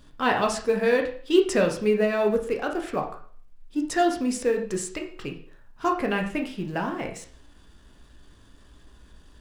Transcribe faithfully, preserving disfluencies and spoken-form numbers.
I ask the herd. He tells me they are with the other flock. He tells me so distinctly. How can I think he lies?"